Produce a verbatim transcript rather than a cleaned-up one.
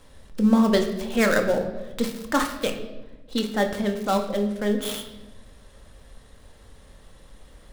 "The mob is terrible, disgusting," he said to himself in French.